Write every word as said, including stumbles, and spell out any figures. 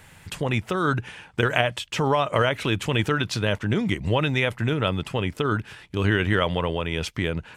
twenty-third, they're at Toronto, or actually the twenty-third, it's an afternoon game. One in the afternoon on the twenty-third. You'll hear it here on one oh one E S P N